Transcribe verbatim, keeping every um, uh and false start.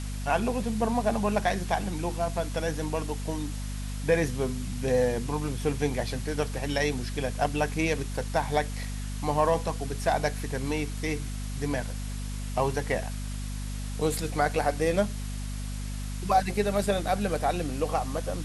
على لغه البرمجه انا بقول لك عايز اتعلم لغه، فانت لازم برضو تكون دارس بروبلم سولفنج عشان تقدر تحل اي مشكله تقابلك. هي بتفتح لك مهاراتك وبتساعدك في تنميه ايه دماغك او ذكائك. وصلت معاك لحد هنا؟ وبعد كده مثلا قبل ما اتعلم اللغه عامه